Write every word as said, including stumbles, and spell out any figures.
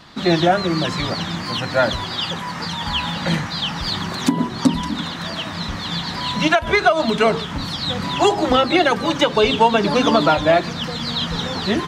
Tendeane maziwa tafadhali. Nitapiga huyu mtoto. Huku mwambie na kuja kwa hii boma ni kwa kama baba yake.